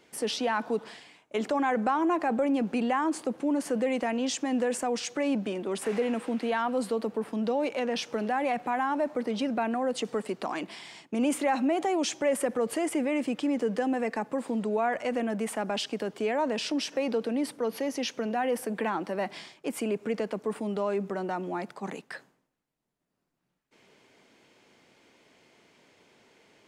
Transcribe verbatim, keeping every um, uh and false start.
së Shjakut. Elton Arbana ka bërë një bilanc të punës së deri tanishme, ndërsa u shpreh i bindur se deri në fund të javës do të përfundojë edhe shpërndarja e parave për të gjithë banorët që përfitojnë. Ministri Ahmetaj u shpreh se procesi i verifikimit të dëmeve ka përfunduar edhe në disa bashki të tjera dhe shumë shpejt do të nisë procesi i shpërndarjes së granteve, i cili pritet të përfundojë brenda muajit korrik.